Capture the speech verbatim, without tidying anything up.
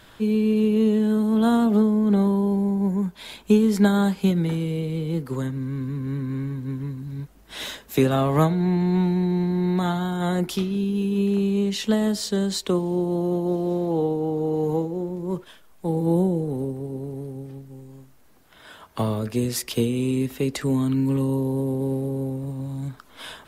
Il aluno is na himigwem. Filarum akish lesesto. August ke fe tuanglo.